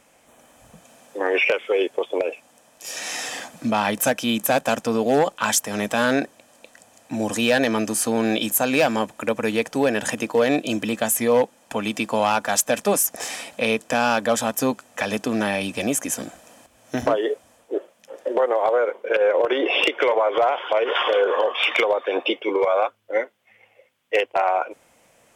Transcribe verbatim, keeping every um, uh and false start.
Eskazuei postu nahi. Ba, itzaki hitzat hartu dugu, aste honetan Murgian eman duzun hitzaldia makroproiektu energetikoen implikazio politikoak aztertuz. Eta gauza batzuk galdetu nahi genizkizun. Bai, bueno, a ber, hori eh, ziklo bat da, bai, eh, ziklo baten titulua da, eh? Eta